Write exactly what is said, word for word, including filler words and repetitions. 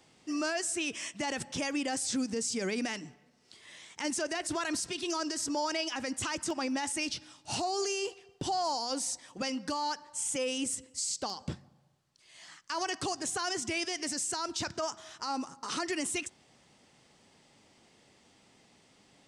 mercy that have carried us through this year. Amen. And so that's what I'm speaking on this morning. I've entitled my message, Holy Pause When God Says Stop. I want to quote the psalmist David. This is Psalm chapter um, one hundred six.